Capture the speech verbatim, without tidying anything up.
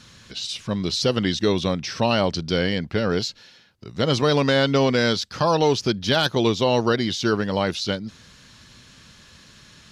from the seventies goes on trial today in Paris. The Venezuelan man known as Carlos the Jackal is already serving a life sentence.